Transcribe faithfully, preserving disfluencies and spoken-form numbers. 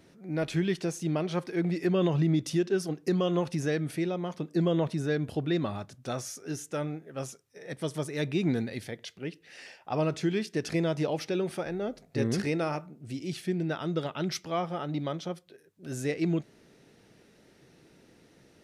natürlich, dass die Mannschaft irgendwie immer noch limitiert ist und immer noch dieselben Fehler macht und immer noch dieselben Probleme hat. Das ist dann was, etwas, was eher gegen den Effekt spricht. Aber natürlich, der Trainer hat die Aufstellung verändert. Der mhm. Trainer hat, wie ich finde, eine andere Ansprache an die Mannschaft, sehr emotional.